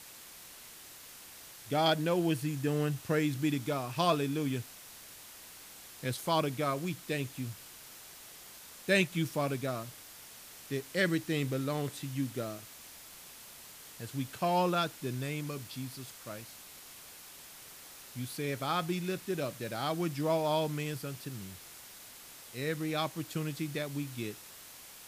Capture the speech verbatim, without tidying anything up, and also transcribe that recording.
God knows what he's doing. Praise be to God. Hallelujah. As Father God, we thank you. Thank you, Father God, that everything belongs to you, God. As we call out the name of Jesus Christ, you say, if I be lifted up, that I would draw all men unto me. Every opportunity that we get,